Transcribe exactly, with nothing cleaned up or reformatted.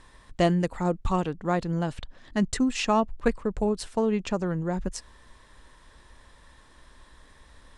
Then the crowd parted right and left, and two sharp, quick reports followed each other in rapid